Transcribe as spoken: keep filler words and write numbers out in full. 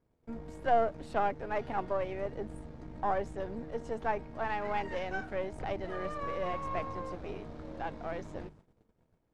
I'm still shocked and I can't believe it. It's awesome. It's just like when I went in first, I didn't expect it to be that awesome.